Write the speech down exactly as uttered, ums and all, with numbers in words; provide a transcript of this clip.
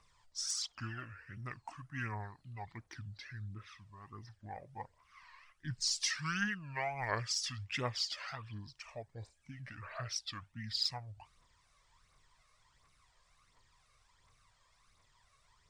skill, and that could be another contender for that as well, but it's too nice to just have the top. I think it has to be some